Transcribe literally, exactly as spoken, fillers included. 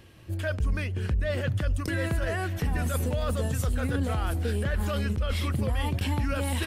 Came to me, they had come to me, they say, it is the force of Jesus Christ that drives. That song is not good for me. You have